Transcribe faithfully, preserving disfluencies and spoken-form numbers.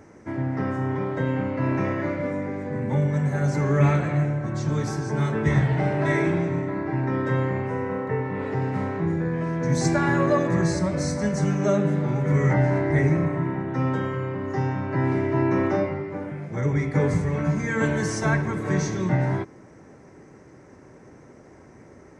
The moment has arrived, the choice has not been made. Do style over substance or love over hate? Where we go from here in the sacrificial